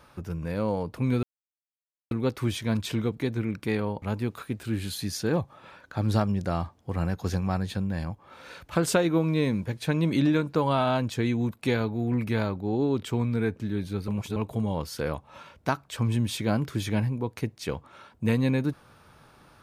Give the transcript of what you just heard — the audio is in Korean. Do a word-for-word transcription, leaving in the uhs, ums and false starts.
듣네요. 동료들과 두 시간 즐겁게 들을게요. 라디오 크게 들으실 수 있어요. 감사합니다. 올 한 해 고생 많으셨네요. 팔사이공 님, 백천님 일 년 동안 저희 웃게 하고 울게 하고 좋은 노래 들려주셔서 정말 고마웠어요. 딱 점심시간 두 시간 행복했죠. 내년에도